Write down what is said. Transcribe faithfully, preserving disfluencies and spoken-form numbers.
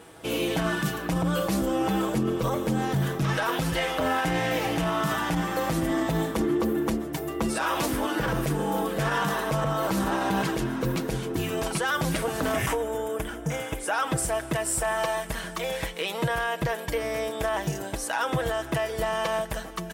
Sakasaka, ina tantenga yo, samula kalaka.